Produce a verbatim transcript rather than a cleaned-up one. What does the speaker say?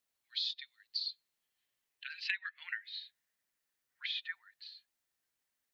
We're stewards. Doesn't say we're owners. We're stewards.